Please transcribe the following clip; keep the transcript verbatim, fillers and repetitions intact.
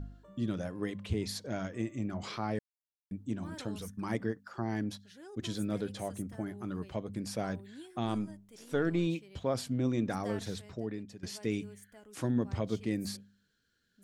you know, that rape case uh, in, in Ohio, you know, in terms of migrant crimes, which is another talking point on the Republican side. Um, thirty plus million dollars has poured into the state from Republicans